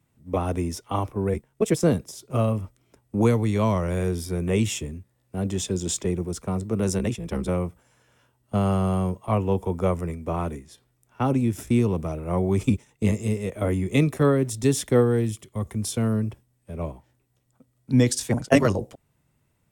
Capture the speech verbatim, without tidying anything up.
bodies operate. What's your sense of where we are as a nation, not just as a state of Wisconsin, but as a nation in terms of uh, our local governing bodies? How do you feel about it? Are we? Are you encouraged, discouraged, or concerned at all? Mixed feelings. I think we're low.